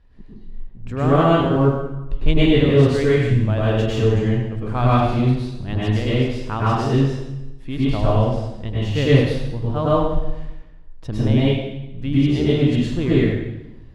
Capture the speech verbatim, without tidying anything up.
Drawn or painted illustration by the children of costumes, landscapes, houses, feast halls, and ships will help to make these images clear